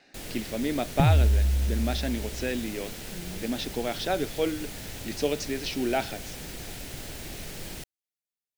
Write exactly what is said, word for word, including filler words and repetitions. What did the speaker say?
כי לפעמים הפער הזה בין מה שאני רוצה להיות ומה שקורה עכשיו יכול ליצור אצלי איזשהו לחץ.